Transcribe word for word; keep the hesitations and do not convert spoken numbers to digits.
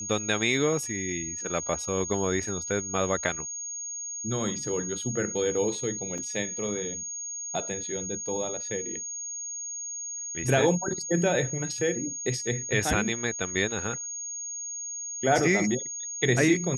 montón de amigos y se la pasó, como dicen ustedes, más bacano. No, y se volvió súper poderoso y como el centro de atención de toda la serie. ¿Viste? Dragon Ball Z es una serie, es, es, es Es anime, anime también, ajá. claro, Sí, también crecí hay, con